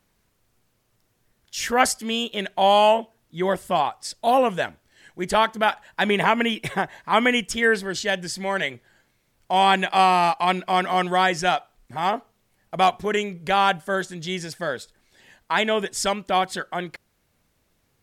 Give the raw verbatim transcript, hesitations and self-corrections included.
Trust me in all your thoughts, all of them. We talked about, I mean, how many how many tears were shed this morning on uh, on on on Rise Up, huh? About putting God first and Jesus first. I know that some thoughts are un.